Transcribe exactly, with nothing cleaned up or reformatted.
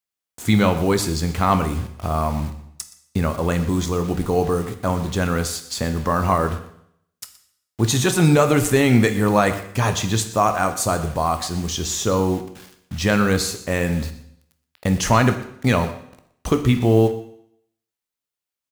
female voices in comedy. Um, you know, Elaine Boozler, Whoopi Goldberg, Ellen DeGeneres, Sandra Bernhard, which is just another thing that you're like, God, she just thought outside the box and was just so generous and and trying to, you know, put people